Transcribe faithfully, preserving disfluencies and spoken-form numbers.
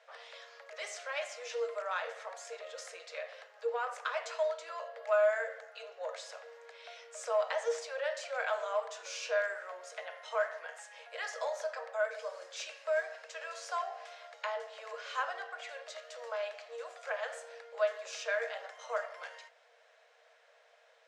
These trains usually vary from city to city. The ones I told you were in Warsaw. So as a student, you are allowed to share rooms and apartments. It is also comparatively cheaper to do so, and you have an opportunity to make new friends when you share an apartment.